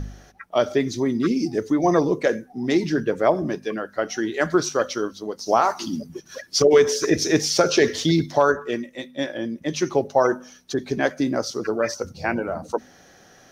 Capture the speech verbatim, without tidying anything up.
uh, things we need. If we want to look at major development in our country, infrastructure is what's lacking. So it's it's it's such a key part and an integral part to connecting us with the rest of Canada. From